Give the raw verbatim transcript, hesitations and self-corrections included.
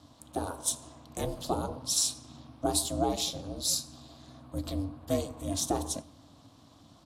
that implants, restorations, we can beat the aesthetic.